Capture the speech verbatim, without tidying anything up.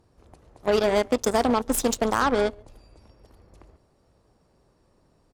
Leute, bitte seid doch mal ein bisschen spendabel.